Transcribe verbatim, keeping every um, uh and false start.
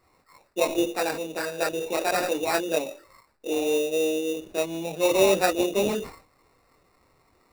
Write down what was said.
Y aquí está la cinta Andalucía karateando. Eh, son mujeres valientes